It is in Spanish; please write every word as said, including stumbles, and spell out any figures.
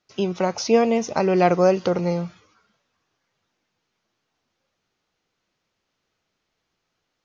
infracciones a lo largo del torneo.